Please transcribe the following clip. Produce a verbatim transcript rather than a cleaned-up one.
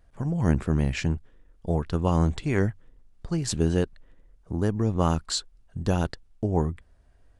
For more information or to volunteer, please visit LibriVox dot org.